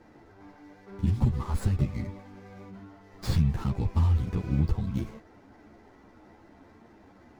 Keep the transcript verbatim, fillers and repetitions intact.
淋过马赛的雨，轻踏过巴黎的梧桐叶。